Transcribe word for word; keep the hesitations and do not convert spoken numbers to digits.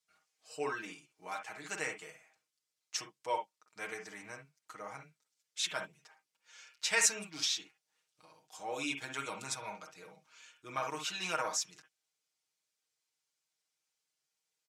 홀리 와타를 그대에게 축복 내려드리는 그러한 시간입니다. 최승주 씨, 어, 거의 뵌 적이 없는 상황 같아요. 음악으로 힐링하러 왔습니다.